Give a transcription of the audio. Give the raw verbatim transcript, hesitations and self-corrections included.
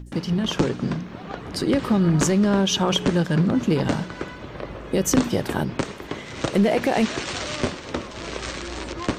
Bettina Schulten. Zu ihr kommen Sänger, Schauspielerinnen und Lehrer. Jetzt sind wir dran. In der Ecke ein